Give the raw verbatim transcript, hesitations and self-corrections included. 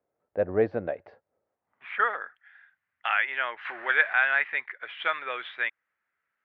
that resonate? Sure. Uh, you know, for what, it, and I think some of those things